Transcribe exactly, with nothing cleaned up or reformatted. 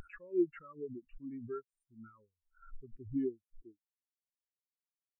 The trolley traveled at twenty versts an hour, but the wheels squeaked.